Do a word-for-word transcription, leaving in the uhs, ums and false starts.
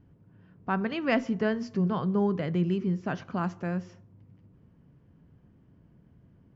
but many residents do not know that they live in such clusters